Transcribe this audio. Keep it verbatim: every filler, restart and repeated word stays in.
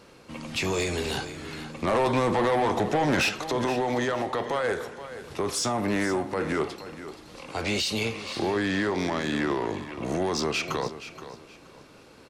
Чего именно? Народную поговорку помнишь? Кто другому яму копает, тот сам в нее упадет. Объясни. Ой, ё-моё, во за шкал.